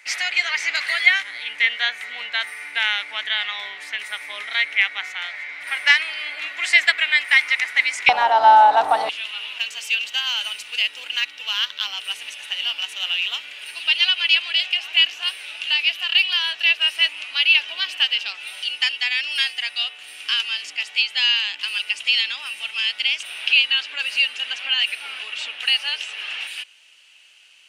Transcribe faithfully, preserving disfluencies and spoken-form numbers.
Història de la seva colla. Intent desmuntat de quatre de nou sense folre, què ha passat? Per tant, un procés d'aprenentatge que està visquent ara la, la colla jove. Sensacions de doncs, poder tornar a actuar a la plaça Més Casteller, a la plaça de la Vila. Acompanya la Maria Morell, que és terça d'aquesta regla del tres de set. Maria, com ha estat això? Intentaran un altre cop amb els castells de, amb el castell de nou en forma de tres. Quines previsions hem d'esperar d'aquest concurs? Sorpreses?